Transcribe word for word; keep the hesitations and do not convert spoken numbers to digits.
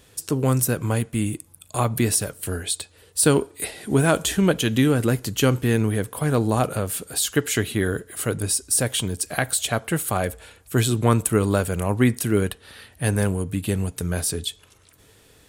the ones that might be obvious at first. So without too much ado, I'd like to jump in. We have quite a lot of scripture here for this section. It's Acts chapter five, verses one through eleven. I'll read through it, and then we'll begin with the message.